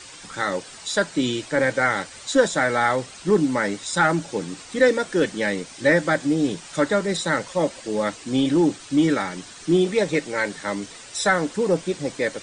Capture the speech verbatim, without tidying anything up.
ข่าวสตรีแคนาดาเสื้อสายลาวรุ่นใหม่สามคนที่ได้มาเกิดใหญ่และบัดนี้เขาเจ้าได้สร้างครอบครัวมีลูกมีหลานมีเวียกเฮ็ดงานทำสร้างธุรกิจให้แก่